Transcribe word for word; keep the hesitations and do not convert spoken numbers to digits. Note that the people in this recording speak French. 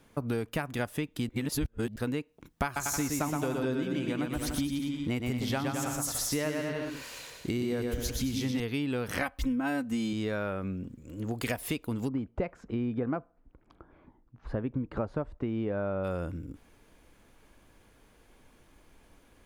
de cartes graphiques qui est électronique par ces centres de données, mais également tout ce qui est l'intelligence artificielle et euh, tout ce qui est généré là, rapidement des euh, niveaux graphiques au niveau des textes. Et également, vous savez que Microsoft est... Euh,